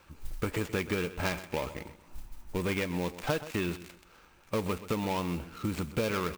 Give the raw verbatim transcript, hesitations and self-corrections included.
because they're good at pass blocking? Will they get more touches over someone who's a better